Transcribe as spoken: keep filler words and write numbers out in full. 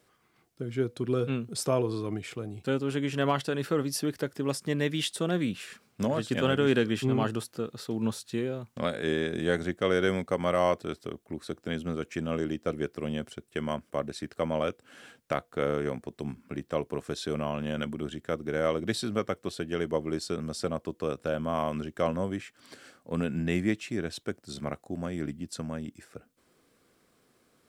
Takže tohle hmm. stálo za zamyšlení. To je to, že když nemáš ten I F R výcvik, tak ty vlastně nevíš, co nevíš. No, že ti to nedojde, když hmm. nemáš dost soudnosti. A... No, jak říkal jeden kamarád, to kluk, se kterým jsme začínali lítat větroně před těma pár desítkama let, tak jo, on potom lítal profesionálně, nebudu říkat kde, ale když jsme takto seděli, bavili jsme se na toto téma a on říkal, no víš, on největší respekt z mraku mají lidi, co mají I F R.